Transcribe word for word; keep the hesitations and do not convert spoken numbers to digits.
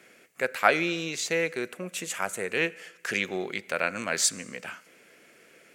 그러니까 다윗의 그 통치 자세를 그리고 있다라는 말씀입니다.